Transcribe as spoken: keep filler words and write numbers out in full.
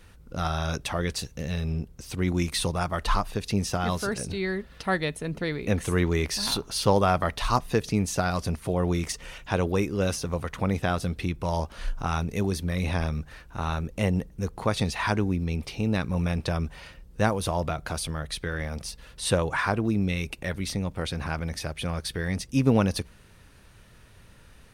uh, targets in three weeks. Sold out of our top fifteen styles. Your first in, year targets in three weeks. In three weeks. Wow. S- sold out of our top fifteen styles in four weeks. Had a wait list of over twenty thousand people. Um, it was mayhem. Um, and the question is, how do we maintain that momentum? That was all about customer experience. So how do we make every single person have an exceptional experience, even when it's a